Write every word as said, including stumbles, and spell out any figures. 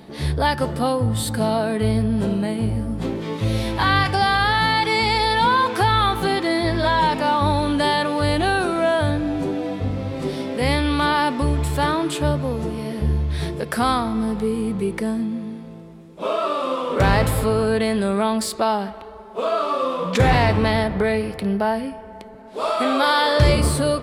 like a postcard in the mail. I glide in all confident, like I own that winter run. Then my boot found trouble, yeah, the comedy begun. Whoa. Right foot in the wrong spot. Whoa. Drag, mat, break and bite. Whoa. And my lace hook